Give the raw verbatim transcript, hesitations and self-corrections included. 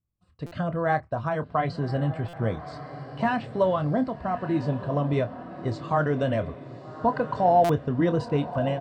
to counteract the higher prices and interest rates. Cash flow on rental properties in Colombia is harder than ever. Book a call with the Real Estate Finance